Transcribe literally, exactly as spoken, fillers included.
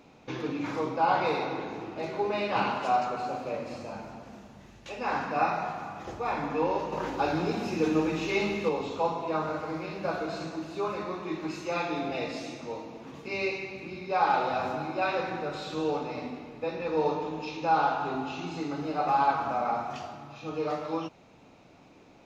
Di ricordare è come è nata questa festa. È nata quando all'inizio del Novecento scoppia una tremenda persecuzione contro i cristiani in Messico e migliaia, migliaia di persone vennero trucidate, uccise in maniera barbara. Ci sono dei racconti